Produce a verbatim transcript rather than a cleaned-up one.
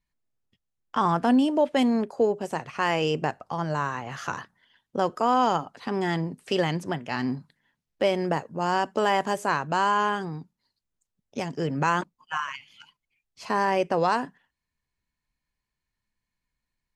อ๋อตอนนี้โบเป็นครูภาษาไทยแบบออนไลน์อะค่ะแล้วก็ทำงานฟรีแลนซ์เหมือนกัน เป็นแบบว่าแปลภาษาบ้าง อย่างอื่นบ้างออนไลน์ใช่แต่ว่า